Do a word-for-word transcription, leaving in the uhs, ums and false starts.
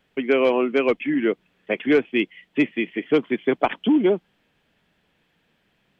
il ne le, le verra plus, là. Fait que là, c'est, c'est, c'est ça, c'est ça partout, là.